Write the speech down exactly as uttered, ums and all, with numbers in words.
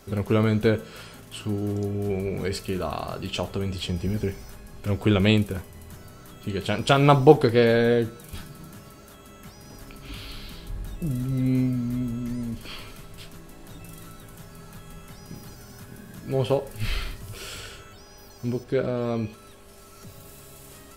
Tranquillamente su eschi da diciotto venti centimetri. Tranquillamente. Sì, che c'ha una bocca che... Mm. Non lo so. Una bocca...